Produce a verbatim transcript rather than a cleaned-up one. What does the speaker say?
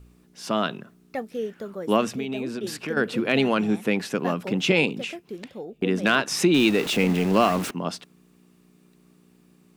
Sun. Love's meaning is obscure to anyone who thinks that love can change. He does not see that changing love must